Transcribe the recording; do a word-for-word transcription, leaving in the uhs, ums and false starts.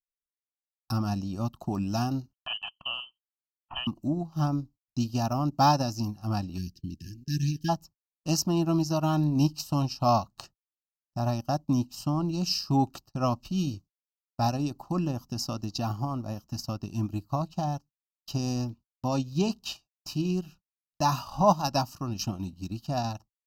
عملیات کلاً او هم دیگران بعد از این عملیات میدن. در حقیقت اسم این رو میذارن نیکسون شاک. در حقیقت نیکسون یه شوک تراپی برای کل اقتصاد جهان و اقتصاد امریکا کرد که با یک تیر ده ها هدف رو نشانه گیری کرد